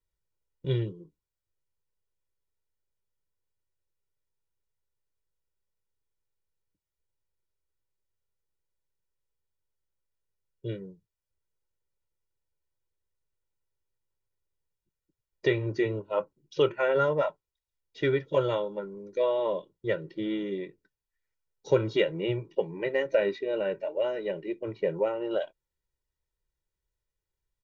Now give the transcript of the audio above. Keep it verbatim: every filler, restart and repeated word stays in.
อืมอืมจริงจริงครับสุดท้ายแล้วแบบชีวิตคนเรามันก็อย่างที่คนเขียนนี่ผมไม่แน่ใจชื่ออะไรแต่ว่าอย่างที่คนเขียนว่านี่แหละ